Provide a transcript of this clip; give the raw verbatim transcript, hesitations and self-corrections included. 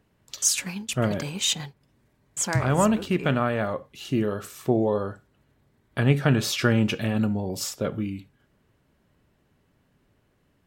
Strange predation. Right. Sorry. I want to keep an eye out here for any kind of strange animals that we